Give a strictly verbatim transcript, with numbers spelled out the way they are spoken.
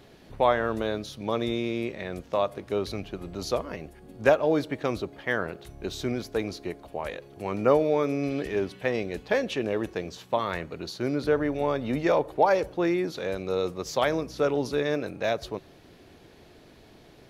Requirements, money, and thought that goes into the design. That always becomes apparent as soon as things get quiet. When no one is paying attention, everything's fine, but as soon as everyone, you yell quiet please, and the, the silence settles in, and that's when